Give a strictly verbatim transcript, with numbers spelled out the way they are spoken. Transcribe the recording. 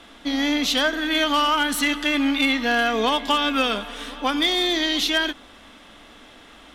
من شر غاسق إذا وقب ومن شر